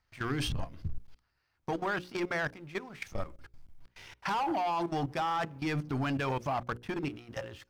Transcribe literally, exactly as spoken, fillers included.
Jerusalem. But where's the American Jewish vote? How long will God give the window of opportunity that is